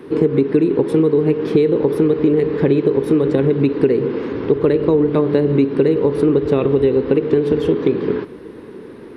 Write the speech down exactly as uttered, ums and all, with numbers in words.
है बिक्री, option number दो है खेद, ऑप्शन नंबर तीन है खरीद, ऑप्शन नंबर चार है बिक्रय। तो क्रय का उल्टा होता है बिक्रय, ऑप्शन नंबर चार हो जाएगा correct answer. So thank you.